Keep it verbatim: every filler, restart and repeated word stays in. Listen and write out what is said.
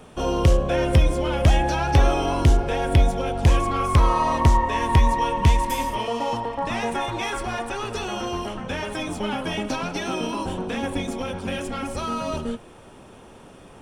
Dancing's what I think of you. Dancing's what clears my soul.